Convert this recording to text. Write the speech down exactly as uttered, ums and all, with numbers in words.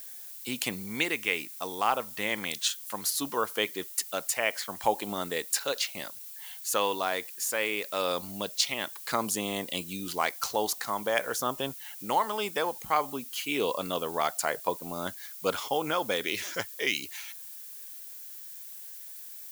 he can mitigate a lot of damage from super effective t- attacks from Pokemon that touch him. So, like, say a Machamp comes in and use, like, close combat or something. Normally, they would probably kill another Rock-type Pokemon. But, oh no, baby. Hey.